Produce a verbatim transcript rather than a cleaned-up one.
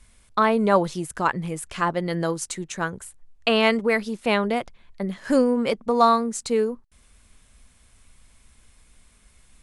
I know what he's got in his cabin in those two trunks, and where he found it, and whom it belongs to.